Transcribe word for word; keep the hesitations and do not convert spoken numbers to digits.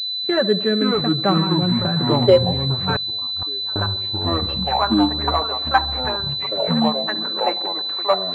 Here the Germans Here have done one side wrong. And the plate in between.